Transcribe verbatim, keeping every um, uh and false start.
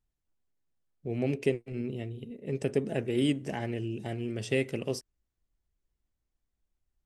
وممكن يعني انت تبقى بعيد عن ال- عن المشاكل اصلا.